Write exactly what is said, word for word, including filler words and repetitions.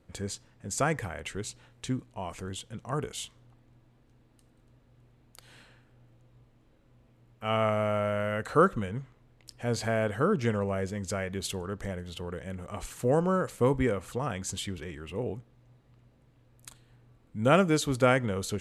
and psychiatrists to authors and artists. Uh, Kirkman has had her generalized anxiety disorder, panic disorder, and a former phobia of flying since she was eight years old. None of this was diagnosed, so